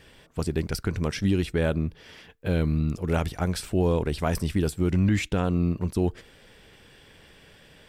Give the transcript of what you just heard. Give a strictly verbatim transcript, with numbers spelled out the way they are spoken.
was ihr denkt, das könnte mal schwierig werden, ähm, oder da habe ich Angst vor, oder ich weiß nicht, wie das würde, nüchtern und so.